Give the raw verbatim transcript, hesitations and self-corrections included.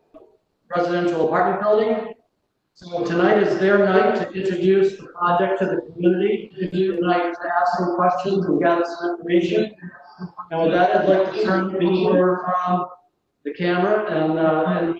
residential apartment building. So tonight is their night to introduce the project to the community, to tonight to ask some questions and gather some information. And with that, I'd like to turn the meeting over from the camera and, uh, and